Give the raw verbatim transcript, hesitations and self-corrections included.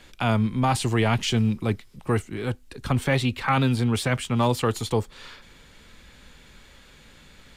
um, massive reaction, like uh, confetti cannons in reception and all sorts of stuff.